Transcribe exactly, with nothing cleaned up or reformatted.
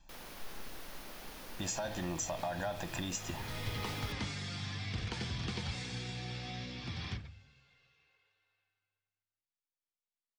Писательница Агаты Кристи.